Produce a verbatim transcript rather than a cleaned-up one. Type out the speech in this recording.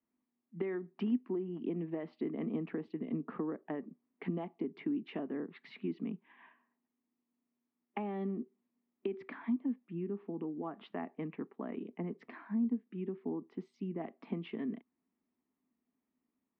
they're deeply invested and interested and cor- uh, connected to each other, excuse me. And it's kind of beautiful to watch that interplay, and it's kind of beautiful to see that tension.